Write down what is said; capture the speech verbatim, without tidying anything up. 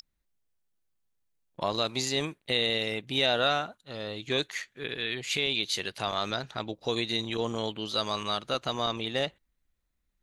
Valla bizim eee, bir ara eee YÖK eee, şeye geçirdi tamamen. Ha, bu Covid'in yoğun olduğu zamanlarda tamamıyla